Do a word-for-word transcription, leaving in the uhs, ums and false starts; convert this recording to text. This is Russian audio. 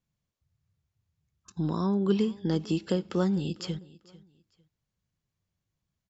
маугли на дикой планете.